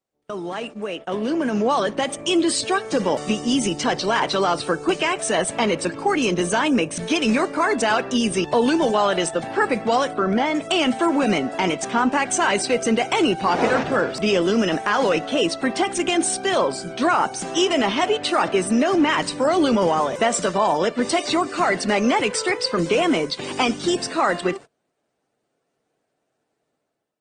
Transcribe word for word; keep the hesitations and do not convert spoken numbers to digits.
A lightweight aluminum wallet that's indestructible. The Easy Touch latch allows for quick access, and its accordion design makes getting your cards out easy. Illuma Wallet is the perfect wallet for men and for women, and its compact size fits into any pocket or purse. The aluminum alloy case protects against spills, drops. Even a heavy truck is no match for Illuma Wallet. Best of all, it protects your card's magnetic strips from damage and keeps cards with